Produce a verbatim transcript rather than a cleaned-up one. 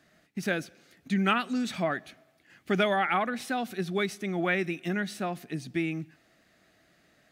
He says, do not lose heart, for though our outer self is wasting away, the inner self is being